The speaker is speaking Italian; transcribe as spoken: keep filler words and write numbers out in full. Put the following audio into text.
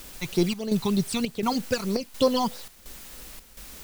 che vivono in condizioni che non permettono